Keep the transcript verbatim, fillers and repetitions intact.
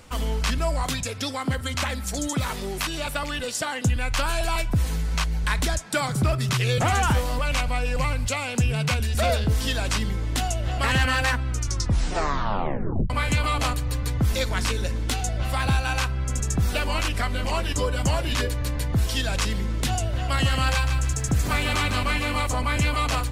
You know what we they do, I'm every time fool I move. See as how we they shine in a twilight. I get dogs, no be kidding. Right. So whenever you want try me, I tell you say, Killer Jimmy. Mana mana. My mama, Ekwa Shile. Fa la la la. The money come, the money go, the money dey. Killer Jimmy. My mama, my mama, my mama, for my mama.